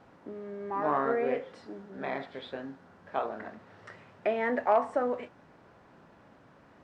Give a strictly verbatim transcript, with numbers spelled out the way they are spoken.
Margaret, Margaret mm-hmm. Masterson Cullinan. And also